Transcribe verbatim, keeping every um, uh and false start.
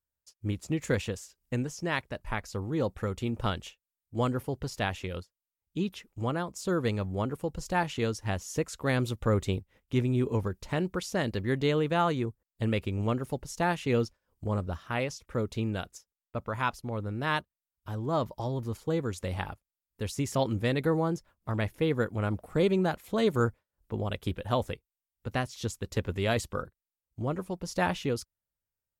Meets Nutritious in the snack that packs a real protein punch. Wonderful Pistachios. Each one-ounce serving of Wonderful Pistachios has six grams of protein, giving you over ten percent of your daily value and making Wonderful Pistachios one of the highest protein nuts. But perhaps more than that, I love all of the flavors they have. Their sea salt and vinegar ones are my favorite when I'm craving that flavor but want to keep it healthy. But that's just the tip of the iceberg. Wonderful Pistachios